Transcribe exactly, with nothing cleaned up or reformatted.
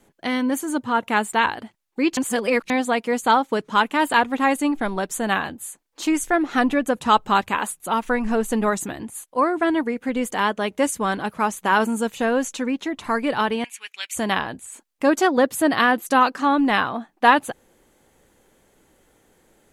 And this is a podcast ad. Reach listeners like yourself with podcast advertising from Libsyn Ads. Choose from hundreds of top podcasts offering host endorsements, or run a reproduced ad like this one across thousands of shows to reach your target audience with Libsyn Ads. Go to libsyn ads dot com now. That's